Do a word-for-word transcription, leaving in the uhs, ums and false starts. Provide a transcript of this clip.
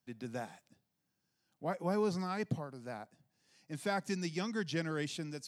to that? Why, why wasn't I part of that? In fact, in the younger generation that's